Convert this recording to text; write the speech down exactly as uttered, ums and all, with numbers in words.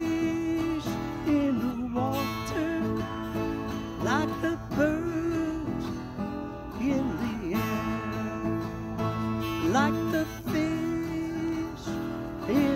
in the water, like the birds in the air, like the fish in